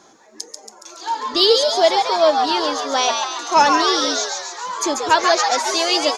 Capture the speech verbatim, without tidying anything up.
These critical reviews led Carnegie to publish a series of